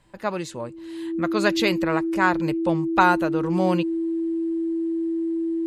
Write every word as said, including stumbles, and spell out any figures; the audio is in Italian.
A cavoli suoi, ma cosa c'entra la carne pompata d'ormoni